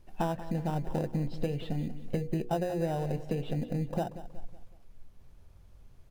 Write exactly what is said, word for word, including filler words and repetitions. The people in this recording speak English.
Axnavadporten station is the other railway station in Klepp.